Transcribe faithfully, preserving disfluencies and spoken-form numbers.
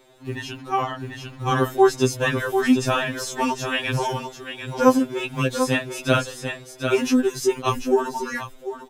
Division car, division car, forced to spend your free time sweltering at home. Doesn't make much sense, does it? Introducing affordable